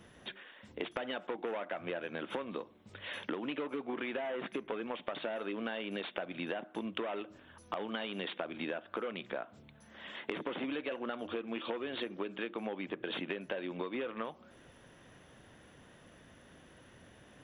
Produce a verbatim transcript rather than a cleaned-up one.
España poco va a cambiar en el fondo. Lo único que ocurrirá es que podemos pasar de una inestabilidad puntual a una inestabilidad crónica. Es posible que alguna mujer muy joven se encuentre como vicepresidenta de un gobierno